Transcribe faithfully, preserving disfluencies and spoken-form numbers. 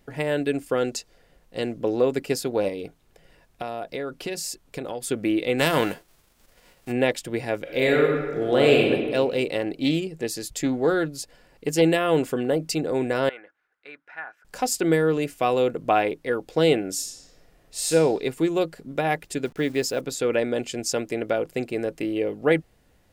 hand in front and below the kiss away. Uh, air kiss can also be a noun. Next, we have air lane, L A N E. This is two words. It's a noun from nineteen oh nine, a path customarily followed by airplanes. So, if we look back to the previous episode, I mentioned something about thinking that the uh, right